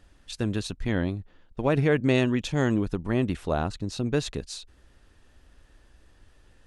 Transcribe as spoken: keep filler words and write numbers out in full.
them disappearing, the white-haired man returned with a brandy flask and some biscuits.